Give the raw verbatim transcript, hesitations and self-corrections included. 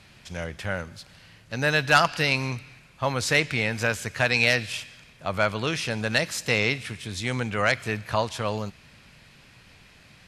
terms. And then adopting Homo sapiens as the cutting edge of evolution, the next stage, which is human-directed cultural and